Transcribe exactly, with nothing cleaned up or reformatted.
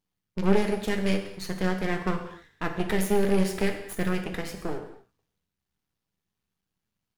Gure Richardek, esate baterako, aplikazio horri esker zerbait ikasiko du.